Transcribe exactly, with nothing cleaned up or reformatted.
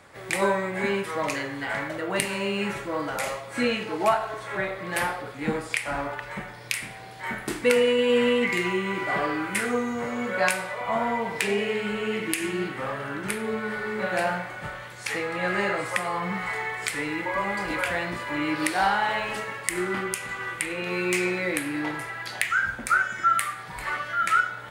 Worries rolling and the waves roll out. See the water spreading out with your spout. Baby beluga, oh baby beluga, sing me a little song, say for your friends, we'd like to hear you.